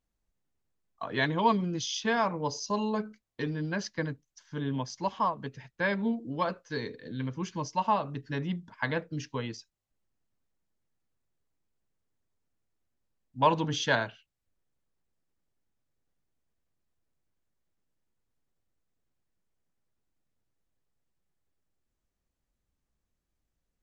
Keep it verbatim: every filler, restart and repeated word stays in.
آه، يعني هو من الشعر وصل لك ان الناس كانت في المصلحة بتحتاجه، وقت اللي ما فيهوش مصلحة بتناديه بحاجات مش كويسة. برضه بالشعر.